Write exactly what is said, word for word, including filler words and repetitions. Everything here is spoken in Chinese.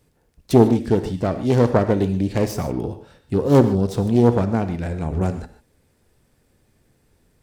就立刻提到耶和华的灵离开扫罗，有恶魔从耶和华那里来扰乱他。